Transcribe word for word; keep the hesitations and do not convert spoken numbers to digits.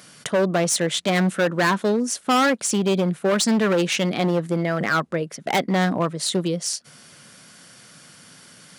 told by Sir Stamford Raffles, far exceeded in force and duration any of the known outbreaks of Etna or Vesuvius.